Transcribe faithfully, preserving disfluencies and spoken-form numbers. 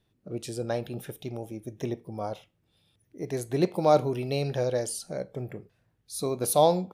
which is a nineteen fifty movie with Dilip Kumar. It is Dilip Kumar who renamed her as uh, Tuntun. So the song